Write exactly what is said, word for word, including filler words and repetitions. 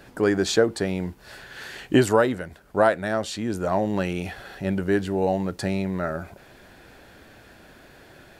The show team is Raven. Right now, she is the only individual on the team or